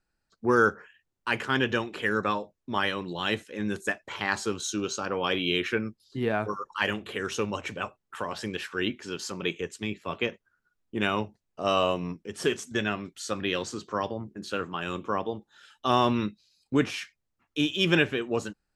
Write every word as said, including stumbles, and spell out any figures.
where I kind of don't care about my own life, and it's that passive suicidal ideation. Yeah. Where I don't care so much about crossing the street, because if somebody hits me, fuck it. You know, um, it's, it's, then I'm somebody else's problem instead of my own problem. Um, which even if it wasn't